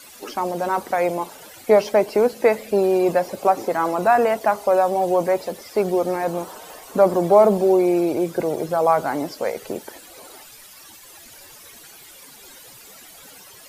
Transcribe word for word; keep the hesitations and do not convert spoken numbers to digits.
pokušamo da napravimo još veći uspjeh i da se plasiramo dalje, tako da mogu obećati sigurno jednu dobru borbu i igru i zalaganje svoje ekipe.